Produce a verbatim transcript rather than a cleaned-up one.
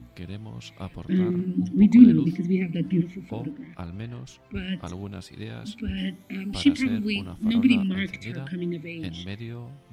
queremos aportar um, un poco de luz o al menos but, algunas ideas but, um, para ser una farola encendida en medio